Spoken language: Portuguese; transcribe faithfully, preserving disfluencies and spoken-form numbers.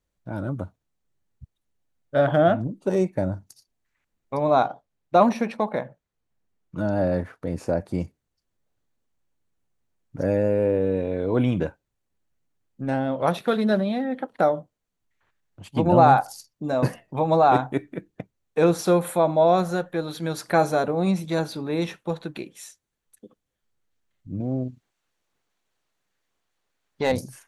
Caramba, Aham. não sei, cara. Vamos lá. Dá um chute qualquer. Ah, é, deixa eu pensar aqui. É... Olinda. Não, eu acho que Olinda nem é capital. Acho que Vamos não, né? lá. Não, vamos lá. Eu sou famosa pelos meus casarões de azulejo português. Hum, E aí?